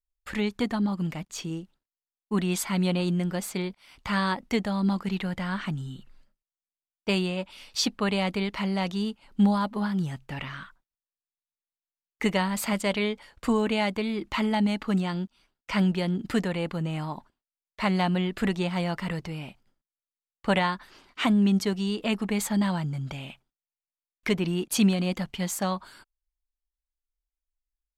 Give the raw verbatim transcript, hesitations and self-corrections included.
풀을 뜯어먹음같이 우리 사면에 있는 것을 다 뜯어먹으리로다 하니 때에 십볼의 아들 발락이 모압 왕이었더라. 그가 사자를 부올의 아들 발람의 본향 강변 부돌에 보내어 발람을 부르게 하여 가로되 보라, 한 민족이 애굽에서 나왔는데 그들이 지면에 덮여서